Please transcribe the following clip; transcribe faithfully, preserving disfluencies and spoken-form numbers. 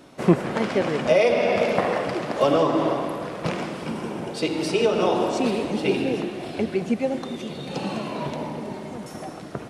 ¿Eh? ¿O no? ¿Sí, sí o no? Sí, sí. El principio del concierto.